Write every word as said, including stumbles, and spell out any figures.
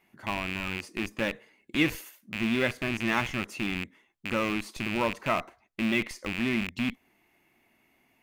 Colin, though, is, is that if the U S men's national team goes to the World Cup and makes a really deep